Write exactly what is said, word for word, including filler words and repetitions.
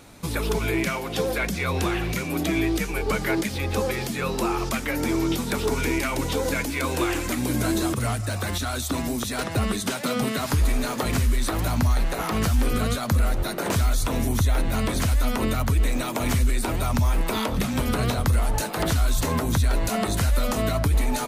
В школе я учился делать, мы мутили темы, пока ты сидел без дела. Пока ты учился в школе, я учился делать. Так мы братья, брата, так жаль снова взята. Без брата, будто бы ты на войне без автомата. Так мы братья, брата, так жаль снова взята. Без брата, будто бы ты на войне без автомата. Так мы братья, брата, так жаль снова взята. Без брата, будто бы ты на